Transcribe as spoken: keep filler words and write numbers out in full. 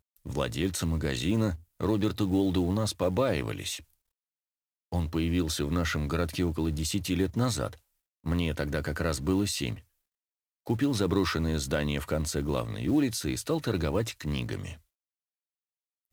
Владельца магазина, Роберта Голда, у нас побаивались. Он появился в нашем городке около десяти лет назад. Мне тогда как раз было семь. Купил заброшенное здание в конце главной улицы и стал торговать книгами.